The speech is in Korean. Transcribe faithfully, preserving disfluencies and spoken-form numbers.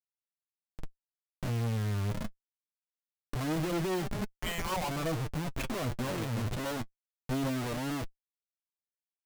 경제적인 완화가 필요하죠. 그렇지만 이 거는